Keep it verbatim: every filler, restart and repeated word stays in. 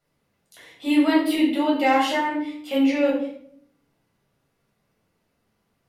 He went to DoorDash. Kendra